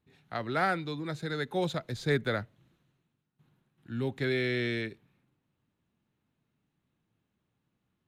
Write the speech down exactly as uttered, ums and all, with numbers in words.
hablando de una serie de cosas, etcétera. Lo que de,